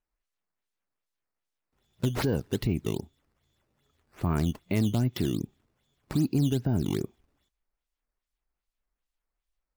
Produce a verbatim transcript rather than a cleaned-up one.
Observe the table. Find n by two. Key in the value.